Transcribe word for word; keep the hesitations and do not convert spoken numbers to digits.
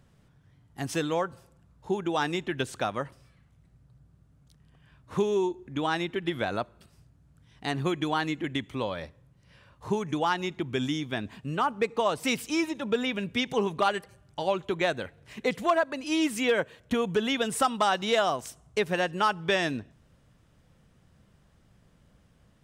and say, Lord, who do I need to discover? Who do I need to develop? And who do I need to deploy? Who do I need to believe in? Not because, see, it's easy to believe in people who've got it all together. It would have been easier to believe in somebody else if it had not been